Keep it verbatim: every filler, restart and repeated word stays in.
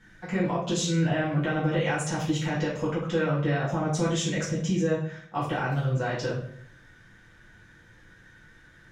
im Optischen ähm, und dann aber der Ernsthaftigkeit der Produkte und der pharmazeutischen Expertise auf der anderen Seite.